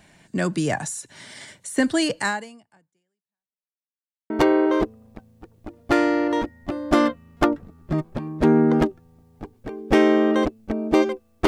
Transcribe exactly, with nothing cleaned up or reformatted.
No B S. Simply adding a